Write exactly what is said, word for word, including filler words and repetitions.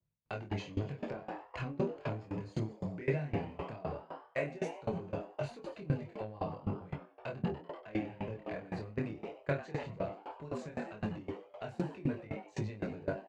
안되시니까 당도 당신의 수 베라이니까 adjust ꯇꯧꯕꯗ ꯑꯁꯨꯛꯀꯤ ꯃꯇꯤꯛ ꯑꯋꯥꯕ ꯑꯃ ꯑꯣꯏ ꯑꯗꯨꯕꯨ ꯑꯩ ꯍꯟꯗꯛ ꯑꯦꯃꯥꯖꯣꯟꯗꯒꯤ ꯀꯛꯆꯈꯤꯕ ꯄꯣꯠꯁꯛ ꯑꯗꯨꯗꯤ ꯑꯁꯨꯛꯀꯤ ꯃꯇꯤꯛ ꯁꯤꯖꯤꯟꯅꯕꯗ